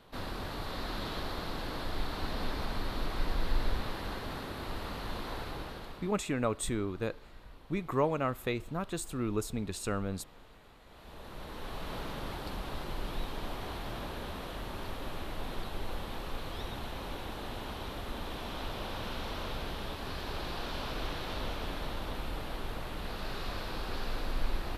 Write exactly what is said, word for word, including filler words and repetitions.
We want you to know, too, that we grow in our faith not just through listening to sermons,